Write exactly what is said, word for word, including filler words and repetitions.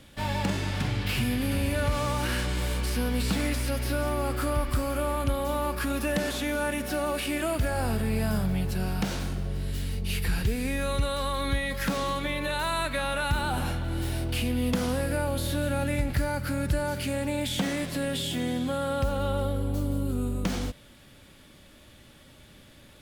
君よ寂しさとは心の奥でじわりと広がる闇だ。光を飲み込みながら君の笑顔すら輪郭だけにしてしまう。